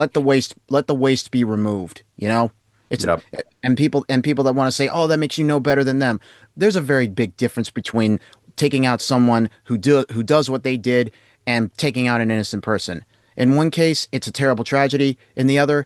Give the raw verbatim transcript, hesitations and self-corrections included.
let the waste let the waste be removed. You know, it's yep. and people and people that want to say, oh, that makes you no better than them. There's a very big difference between taking out someone who do who does what they did and taking out an innocent person. In one case, it's a terrible tragedy. In the other,